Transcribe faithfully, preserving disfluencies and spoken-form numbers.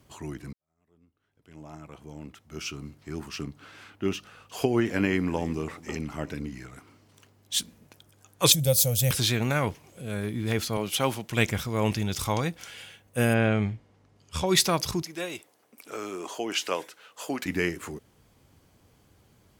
Groeit in Laren, heb in Laren gewoond, Bussum, Hilversum. Dus Gooi en Eemlander in hart en nieren. Als u dat zo zegt, te zeggen, nou, uh, u heeft al op zoveel plekken gewoond in het Gooi. Uh, Gooistad, goed idee. Uh, Gooistad, goed idee voor